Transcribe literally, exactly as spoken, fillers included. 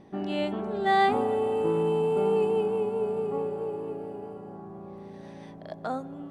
nhận lấy ân